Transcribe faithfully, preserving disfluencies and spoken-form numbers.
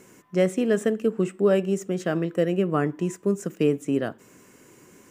जैसी लहसुन की खुशबू आएगी इसमें शामिल करेंगे वन टीस्पून सफ़ेद ज़ीरा।